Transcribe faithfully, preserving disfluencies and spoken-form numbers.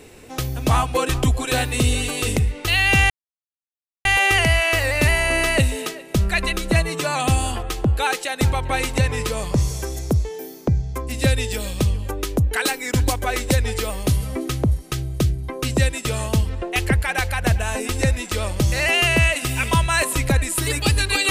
mambo litukuriani kajeni jeni jo kachani papa ijeni jo ijeni jo kalangiru papa ijeni jo ijeni jo eka kada kada da ijeni jo eh mama sika disili